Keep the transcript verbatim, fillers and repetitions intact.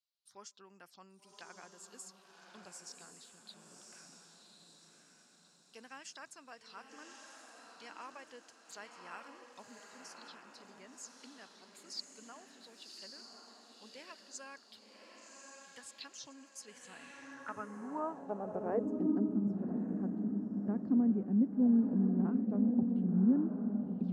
Vorstellung davon, wie gaga das ist und dass es gar nicht funktionieren kann. Generalstaatsanwalt Hartmann, der arbeitet seit Jahren auch mit künstlicher Intelligenz in der Praxis, genau für solche Fälle. Und der hat gesagt, das kann schon nützlich sein. Aber nur, wenn man bereits einen Anfangsverdacht hat. Da kann man die Ermittlungen im Nachgang optimieren.